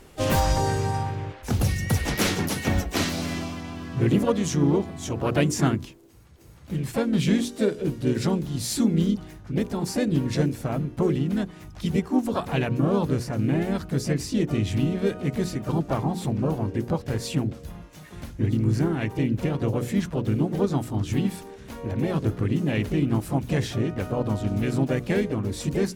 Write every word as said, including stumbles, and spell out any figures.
Le livre du jour sur Bretagne cinq. Une femme juste de Jean-Guy Soumy met en scène une jeune femme, Pauline, qui découvre à la mort de sa mère que celle-ci était juive et que ses grands-parents sont morts en déportation. Le Limousin a été une terre de refuge pour de nombreux enfants juifs. La mère de Pauline a été une enfant cachée, d'abord dans une maison d'accueil dans le sud-est